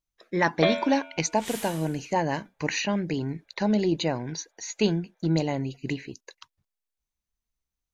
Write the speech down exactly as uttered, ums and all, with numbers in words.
La película está protagonizada por Sean Bean, Tommy Lee Jones, Sting y Melanie Griffith.